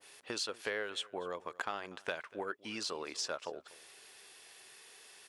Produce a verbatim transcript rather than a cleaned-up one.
His affairs were of a kind that were easily settled.